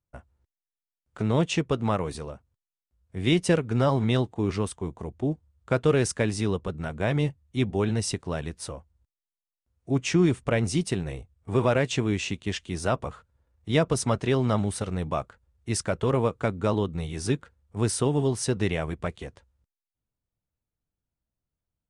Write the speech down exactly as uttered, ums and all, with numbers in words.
К ночи подморозило. Ветер гнал мелкую жесткую крупу, которая скользила под ногами и больно секла лицо. Учуяв пронзительный, выворачивающий кишки запах, я посмотрел на мусорный бак, из которого, как голодный язык, высовывался дырявый пакет.